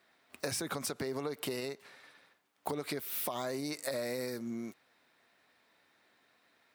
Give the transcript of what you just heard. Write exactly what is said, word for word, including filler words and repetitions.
essere consapevole che quello che fai è